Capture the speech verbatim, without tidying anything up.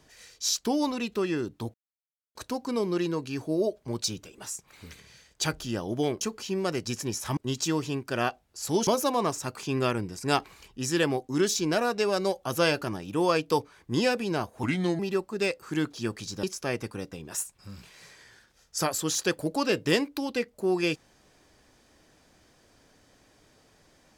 紫桃塗りという独特の塗りの技法を用いています、うん、茶器やお盆、食品まで実に日用品からそうさまざまな作品があるんですが、いずれも漆ならではの鮮やかな色合いと雅な彫りの魅力で古き良き時代に伝えてくれています、うん、さあそしてここで伝統的工芸